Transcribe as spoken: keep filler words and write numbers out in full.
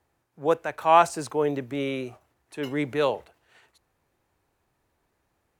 what the cost is going to be to rebuild.